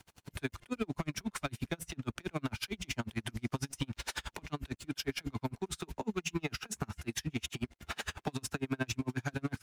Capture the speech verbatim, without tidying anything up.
który ukończył kwalifikację dopiero na sześćdziesiątej drugiej pozycji. Początek jutrzejszego konkursu o godzinie szesnastej trzydzieści. Pozostajemy na zimowych arenach